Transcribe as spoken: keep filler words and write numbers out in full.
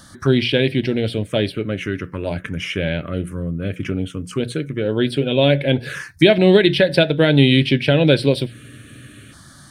Appreciate it. If you're joining us on Facebook, make sure you drop a like and a share over on there. If you're joining us on Twitter, give it a retweet and a like. And if you haven't already checked out the brand new YouTube channel, there's lots of